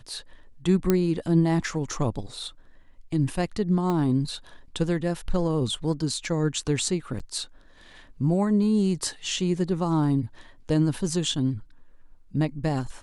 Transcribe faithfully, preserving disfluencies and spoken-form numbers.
do breed unnatural troubles. Infected minds to their deaf pillows will discharge their secrets. More needs she the divine than the physician. Macbeth.